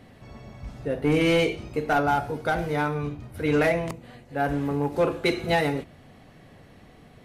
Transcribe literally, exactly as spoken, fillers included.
Jadi kita lakukan yang free length dan mengukur pitnya yang